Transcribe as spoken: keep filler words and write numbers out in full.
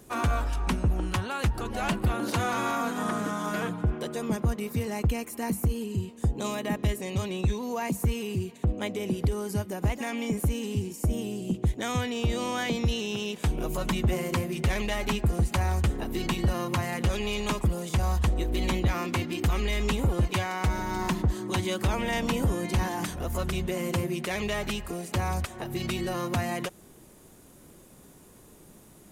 Ninguna en la disco te alcanza. Touch on my body feel like ecstasy. No other person, only you I see. My daily dose of the vitamin C, C. Now only you I need. Off of the bed every time that it goes down. I feel the love, why I don't need no closure. You feeling down, baby, come let me hold ya. Would you come let me hold ya? Off of the bed every time that it goes down. I feel the love, why I don't